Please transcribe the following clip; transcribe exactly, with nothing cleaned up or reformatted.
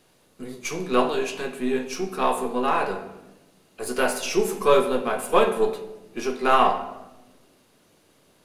Schunklerner ich net wie en Schuhkafe immer laden. Also dass der Schuhverkäufer nicht mein Freund wird, ist ja klar.